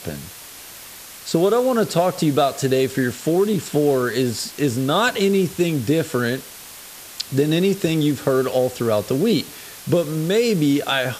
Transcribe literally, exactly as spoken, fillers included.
So what I want to talk to you about today for your forty-four is, is not anything different than anything you've heard all throughout the week. But maybe, I